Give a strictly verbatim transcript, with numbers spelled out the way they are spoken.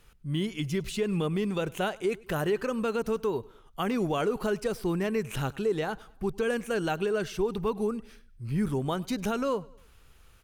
मी Egyptian ममींवरचा एक कार्यक्रम बघत होतो आणि वाळूखालच्या सोन्याने झाकलेल्या पुतळ्यांचा लागलेला शोध बघून मी रोमांचित झालो.